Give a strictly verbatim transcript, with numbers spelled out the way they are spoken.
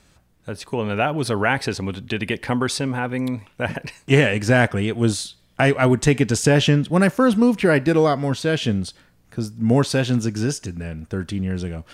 That's cool. Now that was a rack system. Did it get cumbersome having that? Yeah, exactly. It was. I, I would take it to sessions. When I first moved here, I did a lot more sessions because more sessions existed then, thirteen years ago.